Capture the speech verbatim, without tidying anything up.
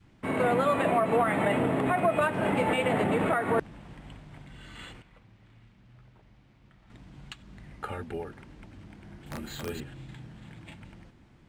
They're a little bit more boring, but cardboard boxes get made into new cardboard. Cardboard on the sleeve.